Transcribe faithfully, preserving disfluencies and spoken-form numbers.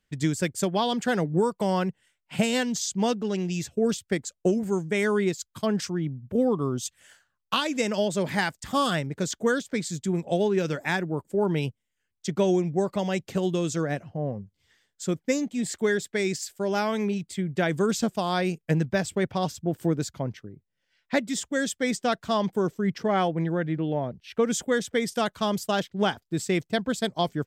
to do. It's like, so while I'm trying to work on hand smuggling these horse picks over various country borders, I then also have time, because Squarespace is doing all the other ad work for me, to go and work on my Killdozer at home. So thank you, Squarespace, for allowing me to diversify in the best way possible for this country. Head to squarespace dot com for a free trial when you're ready to launch. Go to squarespace dot com slash left to save ten percent off your